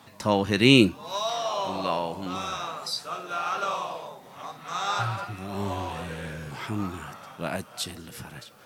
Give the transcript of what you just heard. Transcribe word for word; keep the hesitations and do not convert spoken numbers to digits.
طاهرین. اللهم صل علی محمد و عجل فرج.